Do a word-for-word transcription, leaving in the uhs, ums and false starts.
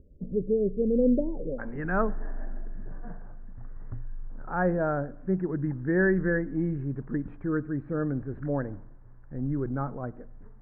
prepare a sermon on that one, you know? I uh, think it would be very, very easy to preach two or three sermons this morning, and you would not like it.